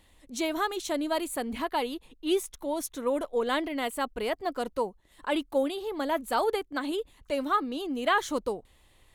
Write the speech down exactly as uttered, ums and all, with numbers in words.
जेव्हा मी शनिवारी संध्याकाळी ईस्ट कोस्ट रोड ओलांडण्याचा प्रयत्न करतो आणि कोणीही मला जाऊ देत नाही तेव्हा मी निराश होतो.